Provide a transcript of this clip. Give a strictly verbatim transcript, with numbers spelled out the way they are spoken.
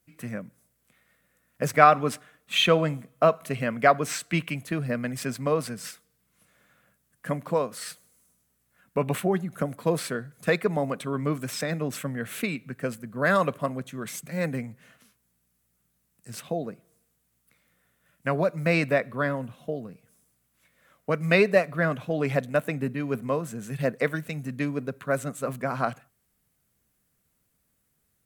to him. As God was showing up to him, God was speaking to him, and he says, Moses, come close. But before you come closer, take a moment to remove the sandals from your feet, because the ground upon which you are standing is holy. Now, what made that ground holy? What made that ground holy had nothing to do with Moses. It had everything to do with the presence of God.